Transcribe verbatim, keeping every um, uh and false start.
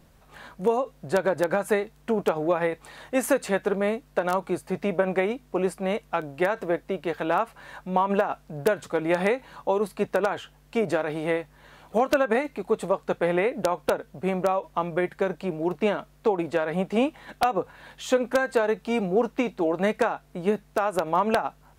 वह जगह जगह से टूटा हुआ है। इस क्षेत्र में तनाव की स्थिति बन गई। पुलिस ने अज्ञात व्यक्ति के खिलाफ मामला दर्ज कर लिया है और उसकी तलाश की जा रही है। गौरतलब है कि कुछ वक्त पहले डॉक्टर भीमराव अंबेडकर की मूर्तियां तोड़ी जा रही थीं। अब शंकराचार्य की मूर्ति तोड़ने का यह ताजा मामला